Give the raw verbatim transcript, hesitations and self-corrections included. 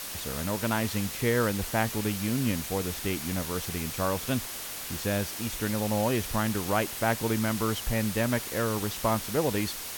an organizing chair in the faculty union for the State University in Charleston. He says Eastern Illinois is trying to right faculty members' pandemic-era responsibilities